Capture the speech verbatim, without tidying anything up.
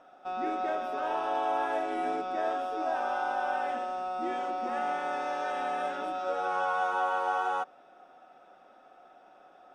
You can fly, you can fly, you can